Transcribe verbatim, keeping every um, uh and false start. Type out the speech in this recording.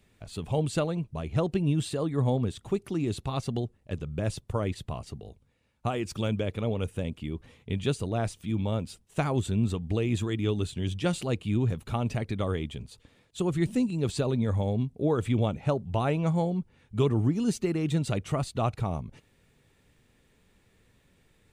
Passive Home Selling, by helping you sell your home as quickly as possible at the best price possible. Hi, it's Glenn Beck, and I want to thank you. In just the last few months, thousands of Blaze Radio listeners just like you have contacted our agents. So if you're thinking of selling your home, or if you want help buying a home, go to real estate agents I trust dot com.